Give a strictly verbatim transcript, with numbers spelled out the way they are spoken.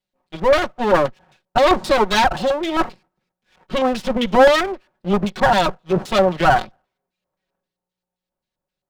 Therefore, also that Holy One who is to be born will be called the Son of God.